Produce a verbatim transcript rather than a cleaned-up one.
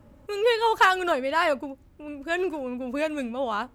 มึงแค่เข้าข้างกูหน่อยไม่ได้เหรอกูมึงเพื่อนกูกูเพื่อนมึงปะวะ